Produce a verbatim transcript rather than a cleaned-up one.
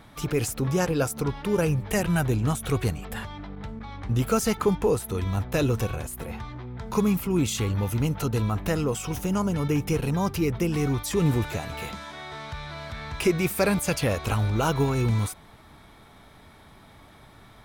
per studiare la struttura interna del nostro pianeta. Di cosa è composto il mantello terrestre? Come influisce il movimento del mantello sul fenomeno dei terremoti e delle eruzioni vulcaniche? Che differenza c'è tra un lago e uno